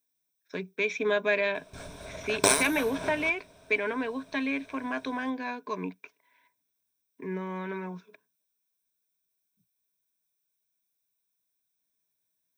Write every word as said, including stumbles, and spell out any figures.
Soy pésima para sí, o sea, me gusta leer, pero no me gusta leer formato manga cómic. No, no me gusta.